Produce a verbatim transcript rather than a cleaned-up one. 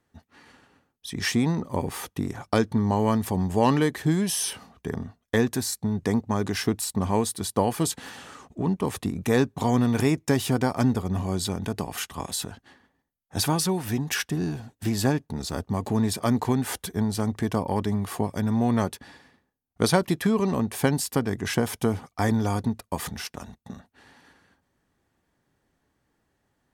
Sie schien auf die alten Mauern vom Vornleghus, dem ältesten denkmalgeschützten Haus des Dorfes, und auf die gelbbraunen Reetdächer der anderen Häuser in der Dorfstraße. Es war so windstill wie selten seit Marconis Ankunft in Sankt Peter-Ording vor einem Monat, weshalb die Türen und Fenster der Geschäfte einladend offen standen.